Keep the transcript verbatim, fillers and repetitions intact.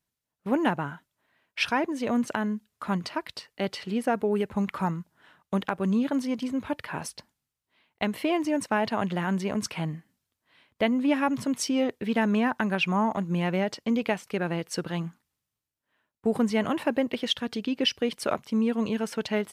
Wunderbar. Schreiben Sie uns an kontakt at lisaboje punkt com und abonnieren Sie diesen Podcast. Empfehlen Sie uns weiter und lernen Sie uns kennen. Denn wir haben zum Ziel, wieder mehr Engagement und Mehrwert in die Gastgeberwelt zu bringen. Buchen Sie ein unverbindliches Strategiegespräch zur Optimierung Ihres Hotels